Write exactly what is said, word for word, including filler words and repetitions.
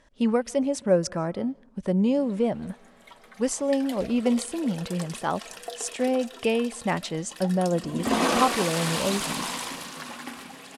He works in his rose garden with a new vim, whistling or even singing to himself stray gay snatches of melodies popular in the eighties.